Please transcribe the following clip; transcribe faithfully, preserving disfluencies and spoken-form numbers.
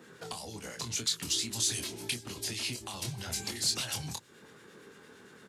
Ahora con su exclusivo serum que protege aún antes para un